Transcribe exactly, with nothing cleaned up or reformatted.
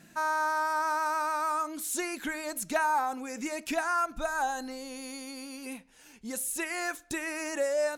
Secrets gone with your company. You sifted it.